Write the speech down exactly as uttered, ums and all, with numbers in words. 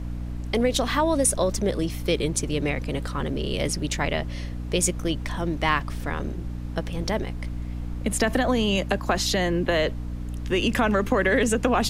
And Rachel, how will this ultimately fit into the American economy as we try to basically come back from a pandemic? It's definitely a question that the econ reporters at the Washington